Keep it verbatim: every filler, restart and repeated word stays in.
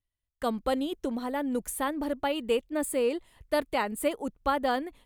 company तुम्हाला नुकसान भरपाई देत नसेल, तर त्यांचे उत्पादन